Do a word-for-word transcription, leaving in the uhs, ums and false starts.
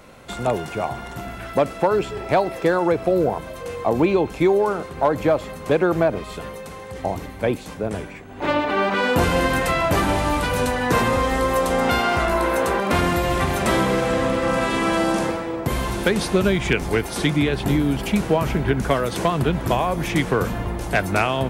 No job. But first, healthcare reform. A real cure or just bitter medicine? On Face the Nation. Face the Nation with C B S News Chief Washington correspondent Bob Schieffer. And now,